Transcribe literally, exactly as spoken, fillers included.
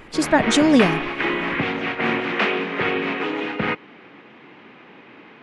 She's about Julia.